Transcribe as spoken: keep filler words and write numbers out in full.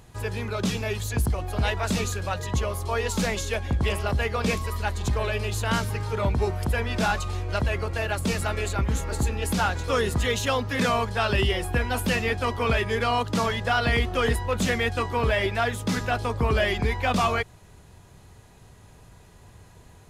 Chcę w nim rodzinę i wszystko, co najważniejsze, walczycie o swoje szczęście. Więc dlatego nie chcę stracić kolejnej szansy, którą Bóg chce mi dać. Dlatego teraz nie zamierzam już bezczynnie stać. To jest dziesiąty rok, dalej jestem na scenie, to kolejny rok. No i dalej to jest podziemie, to kolejna już płyta, to kolejny kawałek.